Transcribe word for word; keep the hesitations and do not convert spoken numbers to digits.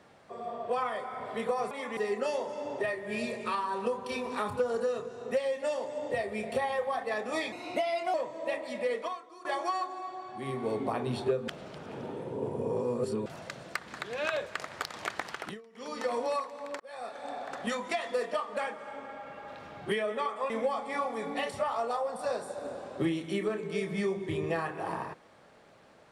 Why? Because they know that we are looking after them. They know that we care what they are doing. They know that if they don't do their work, we will punish them. Oh, so yeah. You do your work well, you get the job done. We will not only reward you with extra allowances, we even give you pingat.